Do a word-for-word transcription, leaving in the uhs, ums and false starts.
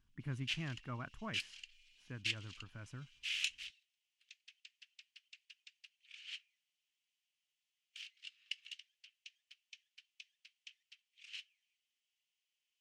Because he can't go at twice, said the other professor.